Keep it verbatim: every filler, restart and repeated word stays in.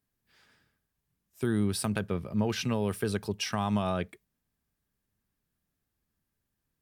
through some type of emotional or physical trauma, like